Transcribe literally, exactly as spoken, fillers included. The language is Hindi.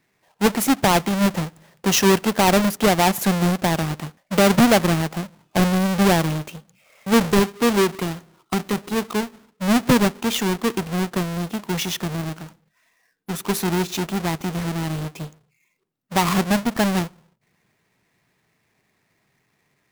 वो किसी पार्टी में था तो शोर के कारण उसकी आवाज सुन नहीं पा रहा था। डर भी लग रहा था और नींद भी आ रही थी। वो बेड पे लेट गया और तकिए को मुंह पे रख के शोर को इग्नोर करने की कोशिश करने लगा। उसको सुरेश जी की बातें ध्यान आ रही थी। बाहर मत निकलना,